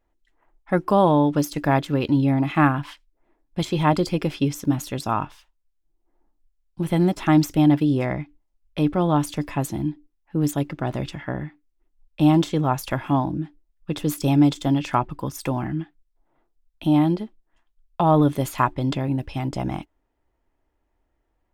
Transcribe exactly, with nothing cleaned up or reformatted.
Her goal was to graduate in a year and a half, but she had to take a few semesters off. Within the time span of a year, April lost her cousin, who was like a brother to her, and she lost her home, which was damaged in a tropical storm. And all of this happened during the pandemic.